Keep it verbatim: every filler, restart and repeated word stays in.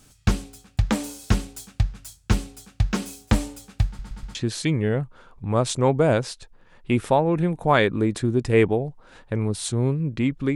His senior must know best. He followed him quietly to the table, and was soon deeply